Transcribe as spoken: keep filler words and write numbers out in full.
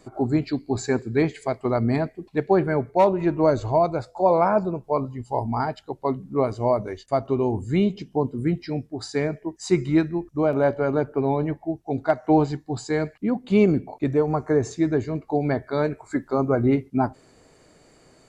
com vinte e um por cento deste faturamento. Depois vem o polo de duas rodas, colado no polo de informática. O polo de duas rodas faturou vinte vírgula vinte e um por cento, seguido do eletroeletrônico com quatorze por cento e o químico, que deu uma crescida junto com o mecânico, ficando ali na